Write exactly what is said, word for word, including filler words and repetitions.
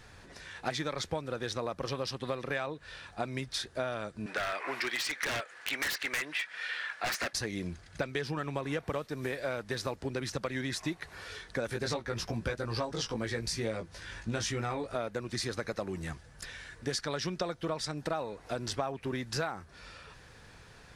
hagi de respondre des de la presó de Soto del Real enmig eh, d'un judici que qui més qui menys ha estat seguint. També és una anomalia, però també eh, des del punt de vista periodístic, que de fet és el que ens compet a nosaltres com a Agència Nacional eh, de Notícies de Catalunya. Des que la Junta Electoral Central ens va autoritzar